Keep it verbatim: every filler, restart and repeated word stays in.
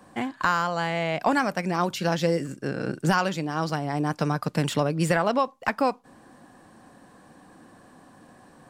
ale ona ma tak naučila, že záleží naozaj aj na tom, ako ten človek vyzerá, lebo ako